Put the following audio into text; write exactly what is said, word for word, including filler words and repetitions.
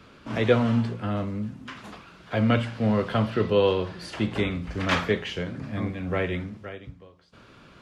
I don't, um, I'm much more comfortable speaking through my fiction and, and writing, writing books.